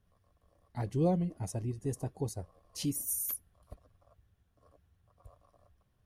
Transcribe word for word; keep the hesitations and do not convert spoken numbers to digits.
ayúdame a salir de esta cosa. ¡ Chis!